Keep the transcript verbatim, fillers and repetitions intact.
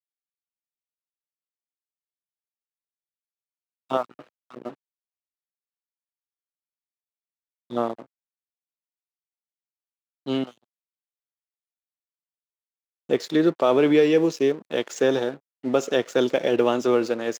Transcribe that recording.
हाँ, हाँ, हाँ। हाँ। हुँ। एक्चुअली जो पावर बीआई है वो सेम एक्सेल है, बस एक्सेल का एडवांस वर्ज़न है